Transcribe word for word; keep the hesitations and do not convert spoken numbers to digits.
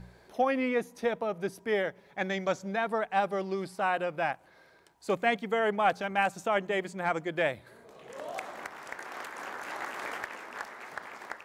pointiest tip of the spear, and they must never, ever lose sight of that. So thank you very much. I'm Master Sergeant Davidson. Have a good day.